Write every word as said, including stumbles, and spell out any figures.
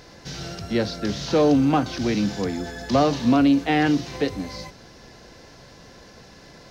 Yes, there's so much waiting for you. Love, money, and fitness.